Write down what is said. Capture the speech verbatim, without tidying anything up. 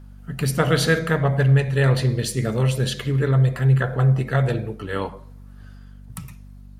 Aquesta recerca va permetre als investigadors descriure la mecànica quàntica del nucleó.